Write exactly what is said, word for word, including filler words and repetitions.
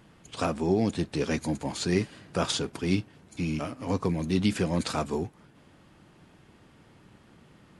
travaux ont été récompensés par ce prix qui a recommandé différents travaux.